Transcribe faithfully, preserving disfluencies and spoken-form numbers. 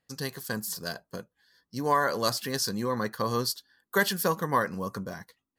doesn't take offense to that, but you are illustrious and you are my co-host, Gretchen Felker Martin. Welcome back.